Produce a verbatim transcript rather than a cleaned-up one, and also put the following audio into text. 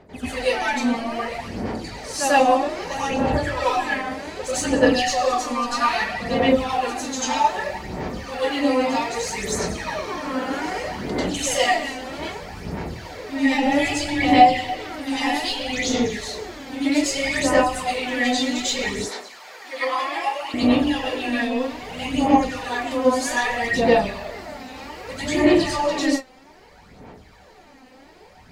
世界完成赛王这是你的年少的情长，你没有好的自知，我一定会导致死死。He said, "You have everything in your head, you have feet in your shoes. You consider yourself any direction you choose. You're on your own, and you know what you know, and you are the one who will decide where to go. The truth is always just